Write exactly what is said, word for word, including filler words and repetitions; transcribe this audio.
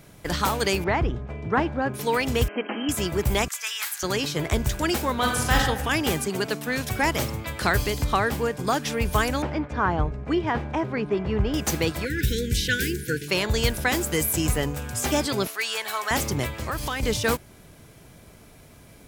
Holiday ready. Right Rug Flooring makes it easy with next day installation and twenty-four month special financing with approved credit. Carpet, hardwood, luxury vinyl, and tile. We have everything you need to make your home shine for family and friends this season. Schedule a free in-home estimate or find a show.